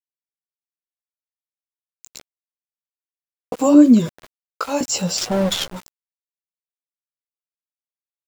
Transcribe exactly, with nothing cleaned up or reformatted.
Ваня, Катя, Саша.